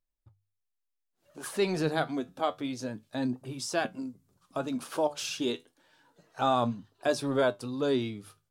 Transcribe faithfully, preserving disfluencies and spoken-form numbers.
the things that happen with puppies, and, and he sat and, I think, fox shit um, as we're about to leave.